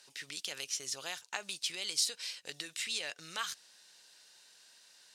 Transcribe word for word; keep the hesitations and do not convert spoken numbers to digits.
public avec ses horaires habituels et ce depuis mars.